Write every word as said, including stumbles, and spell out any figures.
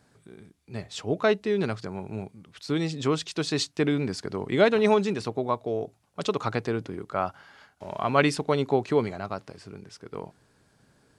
ね、紹介っていうんじゃなくても、もう普通に常識として知ってるんですけど、意外と日本人ってそこがこう、まあ、ちょっと欠けてるというか、あまりそこにこう興味がなかったりするんですけど、